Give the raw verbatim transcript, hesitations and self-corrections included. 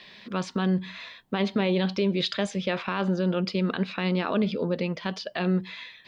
was man manchmal, je nachdem wie stressig ja Phasen sind und Themen anfallen, ja auch nicht unbedingt hat. Ähm,